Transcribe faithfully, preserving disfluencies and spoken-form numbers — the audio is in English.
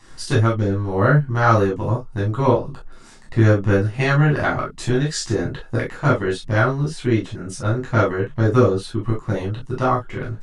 to have been more malleable than gold, to have been hammered out to an extent that covers boundless regions uncovered by those who proclaimed the doctrine.